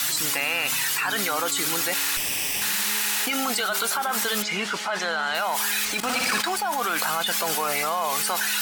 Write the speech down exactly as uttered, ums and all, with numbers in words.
근데 다른 여러 질문들 이 문제가 또 사람들은 제일 급하잖아요. 이분이 교통사고를 당하셨던 거예요. 그래서